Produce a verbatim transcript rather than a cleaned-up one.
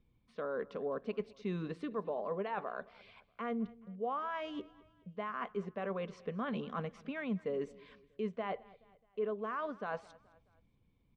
concert or tickets to the Super Bowl or whatever. And why that is a better way to spend money on experiences is that it allows us